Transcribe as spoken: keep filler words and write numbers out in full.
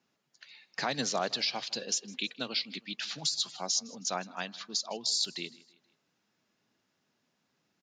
Keine Seite schaffte es im gegnerischen Gebiet Fuß zu fassen und seinen Einfluss auszudehnen.